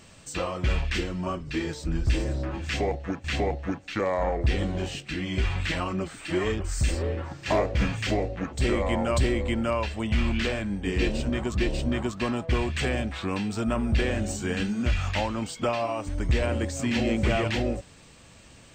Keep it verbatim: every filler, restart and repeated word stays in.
It's all up in my business. Fuck with, fuck with y'all. Industry counterfeits. I can fuck with taking off, taking off when you landed. Bitch niggas, bitch niggas gonna throw tantrums, and I'm dancing on them stars. The galaxy ain't got room.